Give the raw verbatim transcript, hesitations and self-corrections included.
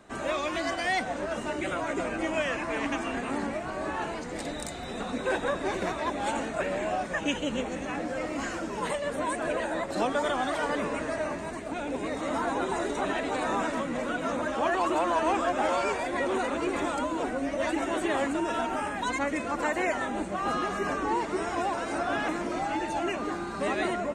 पछाडि पछाडि